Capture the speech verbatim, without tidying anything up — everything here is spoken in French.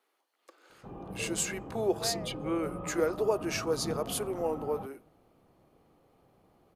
Je suis pour, si Ouais. tu veux. Tu as le droit de choisir, absolument le droit de...